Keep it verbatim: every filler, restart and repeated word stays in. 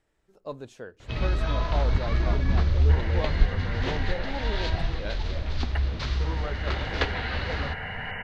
of the church. First, I apologize for getting that a little late. Yeah.